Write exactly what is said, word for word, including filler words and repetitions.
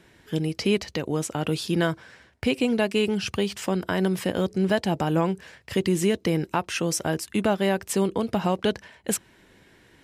Souveränität der U S A durch China. Peking dagegen spricht von einem verirrten Wetterballon, kritisiert den Abschuss als Überreaktion und behauptet, es